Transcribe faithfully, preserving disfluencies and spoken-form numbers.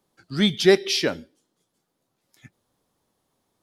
rejection.